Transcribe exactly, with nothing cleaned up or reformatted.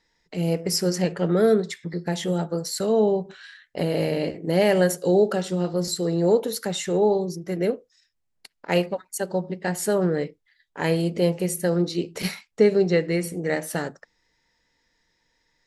é, pessoas reclamando, tipo, que o cachorro avançou, é, nelas, ou o cachorro avançou em outros cachorros, entendeu? Aí começa a complicação, né? Aí tem a questão de. Teve um dia desse engraçado.